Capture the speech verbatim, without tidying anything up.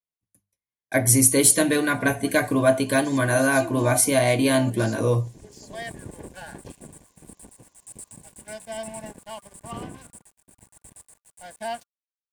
Existeix també una pràctica acrobàtica anomenada acrobàcia aèria en planador.